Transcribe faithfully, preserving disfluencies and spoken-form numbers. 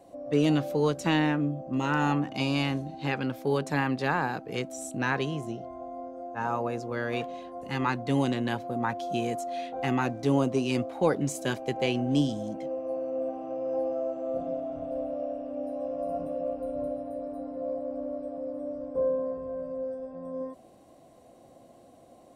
Being a full-time mom and having a full-time job, it's not easy. I always worry, am I doing enough with my kids? Am I doing the important stuff that they need?